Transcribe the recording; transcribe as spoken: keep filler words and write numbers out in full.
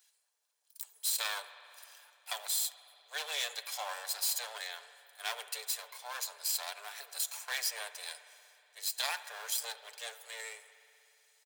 So I was really into cars, I still am, and I would detail cars on the side, and I had this crazy idea. These doctors that would give me